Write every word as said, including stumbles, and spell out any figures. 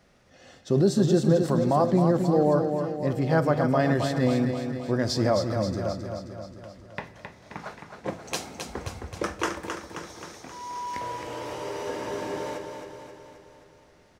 So this is just meant for mopping your floor, and if you have like a minor stain, we're going to see how it cleans it up.